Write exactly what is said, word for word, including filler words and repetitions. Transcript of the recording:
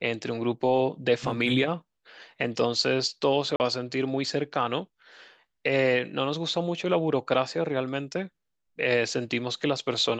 entre un grupo de Ujú. familia, entonces todo se va a sentir muy cercano. Eh, no nos gusta mucho la burocracia realmente. Eh, sentimos que las personas